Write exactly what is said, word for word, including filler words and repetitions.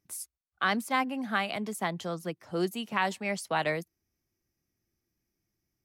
I'm snagging high-end essentials like cozy cashmere sweaters